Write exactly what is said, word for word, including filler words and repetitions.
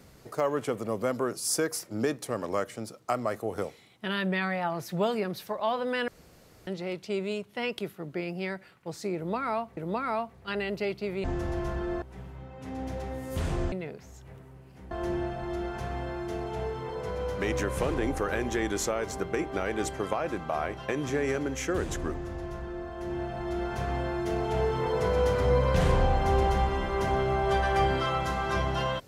Coverage of the November sixth midterm elections. I'm Michael Hill. And I'm Mary Alice Williams. For all the men on N J T V, thank you for being here. We'll see you tomorrow, tomorrow on N J T V News. Major funding for N J Decides Debate Night is provided by N J M Insurance Group.